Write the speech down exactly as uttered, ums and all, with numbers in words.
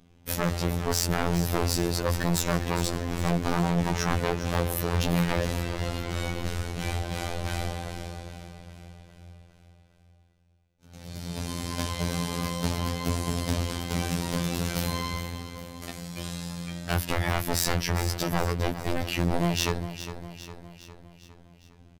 reflecting the smiling faces of constructors and blowing the trumpet of forging ahead. After half a century's development and accumulation,